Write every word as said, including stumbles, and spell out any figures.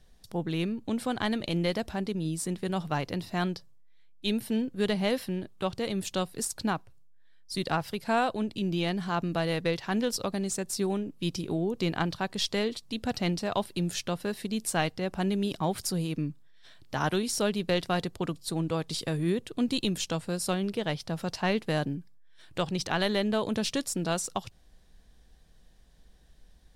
Problem und von einem Ende der Pandemie sind wir noch weit entfernt. Impfen würde helfen, doch der Impfstoff ist knapp. Südafrika und Indien haben bei der Welthandelsorganisation W T O den Antrag gestellt, die Patente auf Impfstoffe für die Zeit der Pandemie aufzuheben. Dadurch soll die weltweite Produktion deutlich erhöht und die Impfstoffe sollen gerechter verteilt werden. Doch nicht alle Länder unterstützen das, auch